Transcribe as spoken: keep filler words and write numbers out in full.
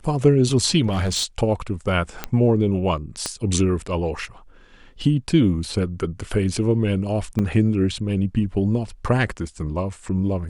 "Father Zosima has talked of that more than once," observed Alosha. He too said that the face of a man often hinders many people not practiced in love from loving.